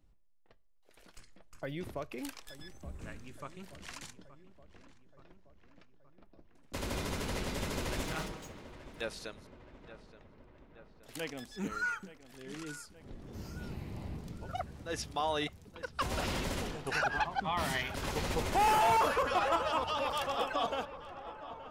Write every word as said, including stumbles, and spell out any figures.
Are you fucking? Are you fucking? Are you fucking? Are you fucking? Are you fucking? Yes, Tim. Yes, Tim. Yes, Tim. Just making him scared. Making him there he is. Oh, nice molly. Nice molly. Oh, all right.